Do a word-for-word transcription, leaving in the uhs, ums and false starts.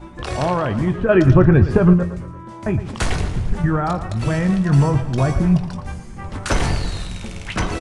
All right, new study is looking at seven. Hey, figure out when you're most likely